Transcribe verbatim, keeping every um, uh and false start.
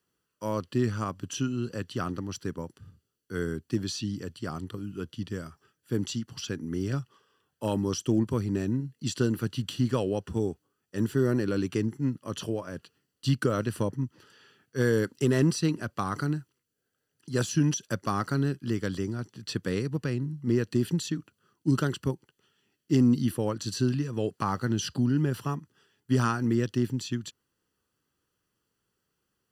og det har betydet, at de andre må steppe op. Øh, det vil sige, at de andre yder de der fem til ti procent mere, og må stole på hinanden, i stedet for at de kigger over på anføreren eller legenden, og tror, at de gør det for dem. Øh, en anden ting er bakkerne. Jeg synes, at bakkerne ligger længere tilbage på banen, mere defensivt udgangspunkt, end i forhold til tidligere, hvor bakkerne skulle med frem. Vi har en mere defensivt